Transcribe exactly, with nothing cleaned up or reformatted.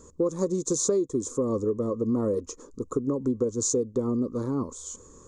What had he to say to his father about the marriage that could not be better said down at the house?